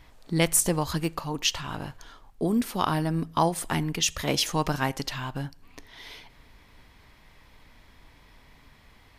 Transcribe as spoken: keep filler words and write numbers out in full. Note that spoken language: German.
letzte Woche gecoacht habe und vor allem auf ein Gespräch vorbereitet habe.